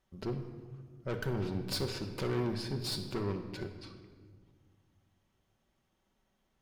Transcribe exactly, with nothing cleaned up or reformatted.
akken d nettat d tayri-is i d-seddaw n tiṭ.